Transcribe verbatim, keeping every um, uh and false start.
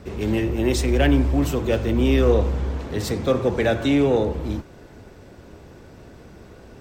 En, el, en ese gran impulso que ha tenido el sector cooperativo y